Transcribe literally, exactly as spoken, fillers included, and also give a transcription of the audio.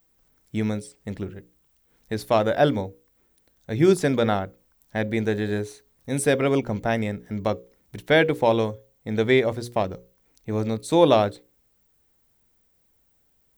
humans included. His father Elmo, a huge Saint Bernard, had been the judge's inseparable companion and buck, bid fair to follow in the way of his father. He was not so large